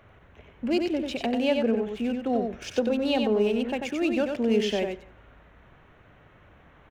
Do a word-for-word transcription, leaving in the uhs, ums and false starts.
Выключи Аллегрову с YouTube, чтобы не было, я не хочу ее слышать.